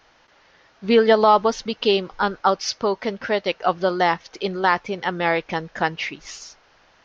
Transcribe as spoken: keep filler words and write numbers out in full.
Villalobos became an outspoken critic of the left in Latin American countries.